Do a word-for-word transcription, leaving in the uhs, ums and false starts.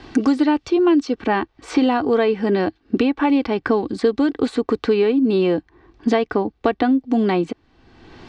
गुजराती मानसिफ्रा सिला उरायहोनो बे फालिथायखौ जोबोद उसुखुथुयै नेयो, जायखौ पतंग बुंनाय जायो।